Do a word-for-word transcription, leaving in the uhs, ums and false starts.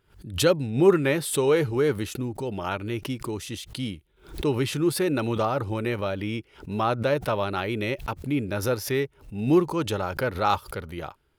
جب مُر نے سوئے ہوئے وشنو کو مارنے کی کوشش کی تو وشنو سے نمودار ہونے والی مادۂ توانائی نے اپنی نظر سے مُر کو جلا کر راکھ کر دیا۔